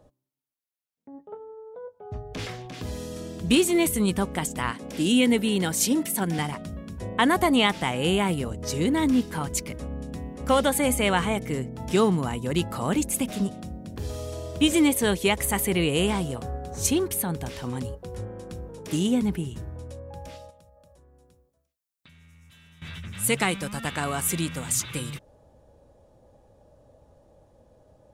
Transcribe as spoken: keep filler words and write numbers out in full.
ビジネスに特化した ディーエヌビー のシンプソンなら、あなたに合った エーアイ を柔軟に構築。コード生成は早く、業務はより効率的に。ビジネスを飛躍させる エーアイ をシンプソンとともに。 ディーエヌビー。世界と戦うアスリートは知っている。